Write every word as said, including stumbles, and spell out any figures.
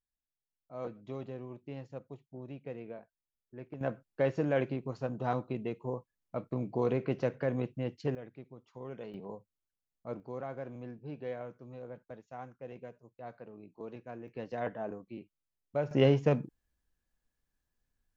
और जो जरूरतें हैं सब कुछ पूरी करेगा। लेकिन अब कैसे लड़की को समझाऊं कि देखो, अब तुम गोरे के चक्कर में इतने अच्छे लड़के को छोड़ रही हो, और गोरा अगर मिल भी गया और तुम्हें अगर परेशान करेगा तो क्या करोगी? गोरे का लेके हजार डालोगी? बस यही सब।